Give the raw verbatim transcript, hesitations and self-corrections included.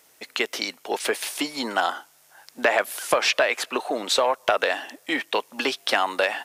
mycket tid på att förfina det här första explosionsartade, utåtblickande